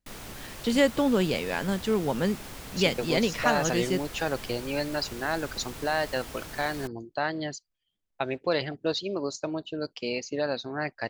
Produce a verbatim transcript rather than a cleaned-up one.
这些动作演员呢，就是我们眼眼里看到的这些。mucho a lo que es nivel nacional, lo que son playas, volcanes, montañas. A mí, por ejemplo, sí me gusta mucho lo que es ir a la zona del